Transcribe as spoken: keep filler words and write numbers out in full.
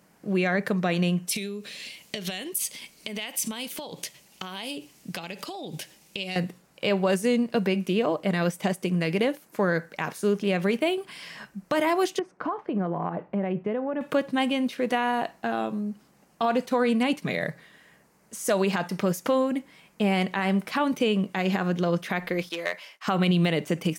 we are combining two events, and that's my fault. I got a cold, and it wasn't a big deal, and I was testing negative for absolutely everything, but I was just coughing a lot, and I didn't want to put Megan through that um, auditory nightmare. So we had to postpone, and I'm counting, I have a little tracker here, how many minutes it takes